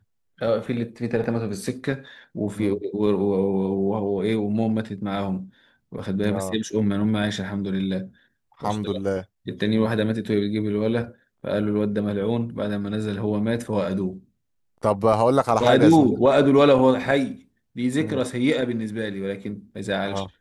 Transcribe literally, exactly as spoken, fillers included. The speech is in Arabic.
اه في اللي في ثلاثة ماتوا في السكة، وفي مم. وهو ايه، وامهم ماتت معاهم، واخد بالك، بس هي اه. مش ام، يعني ام عايشة الحمد لله. الحمد واشتغل. لله. التاني واحدة ماتت وهي بتجيب الولد، فقالوا الواد ده ملعون، بعد ما نزل هو مات فوقدوه. طب هقول لك على حاجه يا وقدوه زميلي. وقدوا الولد وهو حي. دي ذكرى مم. سيئة بالنسبة لي، ولكن ما اه. يزعلش.